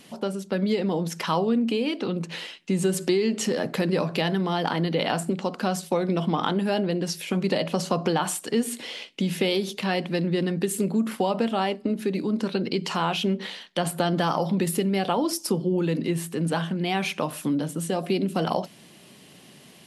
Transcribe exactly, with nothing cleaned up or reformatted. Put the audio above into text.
dass es bei mir immer ums Kauen geht, und dieses Bild könnt ihr auch gerne mal eine der ersten Podcast-Folgen nochmal anhören, wenn das schon wieder etwas verblasst ist. Die Fähigkeit, wenn wir einen Bissen gut vorbereiten für die unteren Etagen, dass dann da auch ein bisschen mehr rauszuholen ist in Sachen Nährstoffen. Das ist ja auf jeden Fall auch